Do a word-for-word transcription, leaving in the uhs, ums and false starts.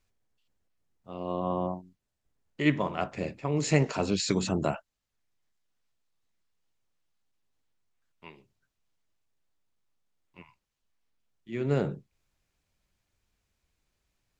어, 일 번 앞에 평생 갓을 쓰고 산다. 음, 음. 이유는